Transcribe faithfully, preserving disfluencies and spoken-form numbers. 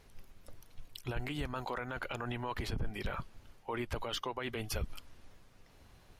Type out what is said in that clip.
Langile emankorrenak anonimoak izaten dira, horietako asko bai behintzat.